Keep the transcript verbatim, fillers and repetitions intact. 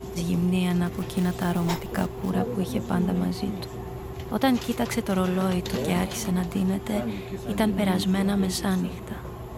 Γυμνίανα από εκείνα τα αρωματικά πουρα που είχε πάντα μαζί του. Όταν κοίταξε το ρολόι του και άρχισε να ντύνεται, ήταν περασμένα μεσάνυχτα.